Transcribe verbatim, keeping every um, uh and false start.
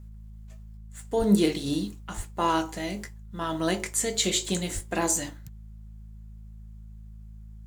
V pondělí a v pátek mám lekce češtiny v Praze.